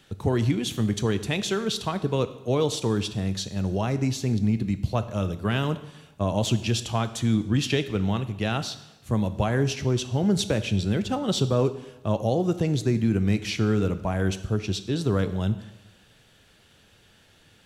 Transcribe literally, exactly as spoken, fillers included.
Corey Hughes from Victoria Tank Service talked about oil storage tanks and why these things need to be plucked out of the ground. Uh, also just talked to Reese Jacob and Monica Gass from a Buyer's Choice Home Inspections, and they're telling us about uh, all of the things they do to make sure that a buyer's purchase is the right one.